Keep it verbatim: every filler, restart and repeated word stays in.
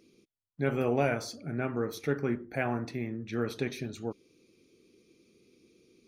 Nevertheless, a number of strictly Palatine jurisdictions were